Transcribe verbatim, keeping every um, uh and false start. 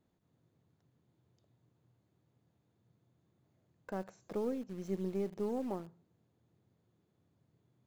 Как строить в земле дома?